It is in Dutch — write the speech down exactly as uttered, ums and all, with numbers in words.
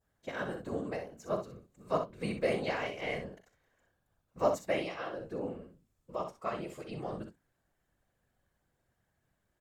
je aan het doen bent. Wat, wat, wie ben jij en wat ben je aan het doen? Wat kan je voor iemand betekenen?